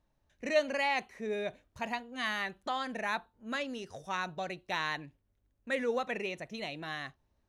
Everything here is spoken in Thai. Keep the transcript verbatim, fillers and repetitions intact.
เรื่องแรกคือพนักงานต้อนรับไม่มีความบริการไม่รู้ว่าไปเรียนจากที่ไหนมา